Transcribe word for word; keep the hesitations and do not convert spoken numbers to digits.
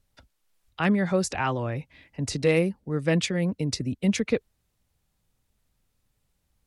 I'm your host, Alloy, and today we're venturing into the intricate